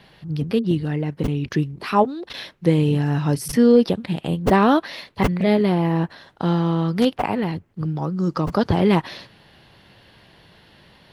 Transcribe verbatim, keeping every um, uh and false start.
những cái gì, gọi là, về truyền thống, về, ờ, hồi xưa chẳng hạn. Đó, thành ra là, ờ, ngay cả là mọi người còn có thể là